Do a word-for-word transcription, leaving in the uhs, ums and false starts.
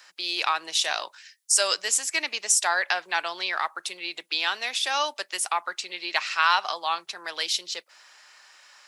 be on the show. So this is going to be the start of not only your opportunity to be on their show, but this opportunity to have a long-term relationship.